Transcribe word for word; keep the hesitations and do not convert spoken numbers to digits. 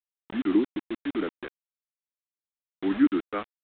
bu de l'autre côté de la pièce. Au lieu de ça,